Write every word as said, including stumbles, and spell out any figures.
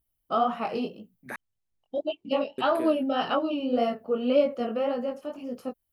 اه حقيقي. ده أول جاب- حقيقة. أول ما أول كلية تربية رياضيات فتحت اتفتحت